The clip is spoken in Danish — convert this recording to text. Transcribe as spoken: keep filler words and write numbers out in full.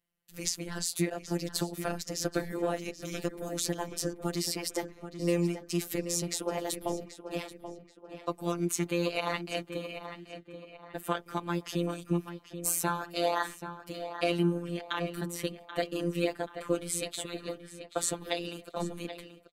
Hvis vi har styr på de to første, så behøver I ikke bruge så lang tid på det sidste, nemlig de fem seksuelle sprog. Ja. Og grunden til det er, at når folk kommer i klinikken, så er det alle mulige andre ting, der indvirker på det seksuelle, og som regel ikke omvendt.